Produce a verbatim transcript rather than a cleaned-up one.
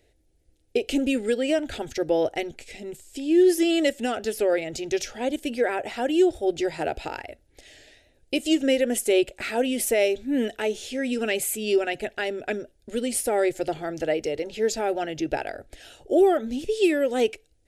it can be really uncomfortable and confusing, if not disorienting, to try to figure out, how do you hold your head up high? If you've made a mistake, how do you say, hmm, I hear you and I see you and I can, I'm, I'm really sorry for the harm that I did and here's how I want to do better. Or maybe you're like